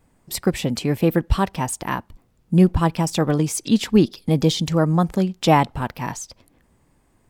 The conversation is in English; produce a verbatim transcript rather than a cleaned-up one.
subscription to your favorite podcast app. New podcasts are released each week in addition to our monthly J A D podcast.